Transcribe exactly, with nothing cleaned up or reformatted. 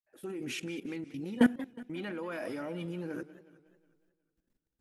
سوري، مش مي من مينا. مينا اللي هو يراني مينا ده.